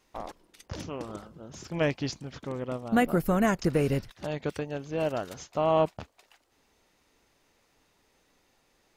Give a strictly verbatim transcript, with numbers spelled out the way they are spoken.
Foda-se, como é que isto não ficou gravado? Microphone activated. É que eu tenho a dizer, olha, stop.